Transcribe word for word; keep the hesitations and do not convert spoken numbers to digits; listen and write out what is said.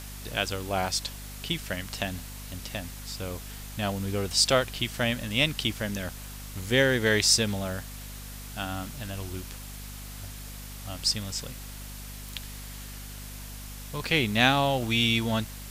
as our last keyframe, ten and ten. So now when we go to the start keyframe and the end keyframe, they're very, very similar, um, and that'll loop um, seamlessly. Okay, now we want